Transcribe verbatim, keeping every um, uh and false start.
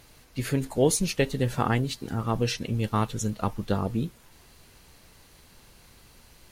Die fünf großen Städte der Vereinigten Arabischen Emirate sind Abu Dhabi